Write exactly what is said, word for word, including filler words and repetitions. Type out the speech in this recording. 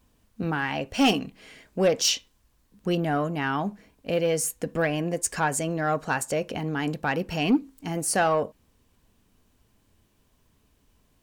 my pain, which we know now it is the brain that's causing neuroplastic and mind-body pain. And so